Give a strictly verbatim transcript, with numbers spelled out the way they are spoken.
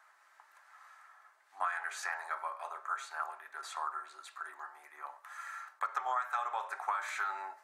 My understanding of other personality disorders is pretty remedial. But the more I thought about the question,